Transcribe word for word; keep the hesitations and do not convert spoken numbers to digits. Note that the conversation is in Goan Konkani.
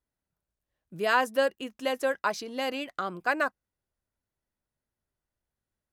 व्याज दर इतले चड आशिल्लें रीण आमकां नाका!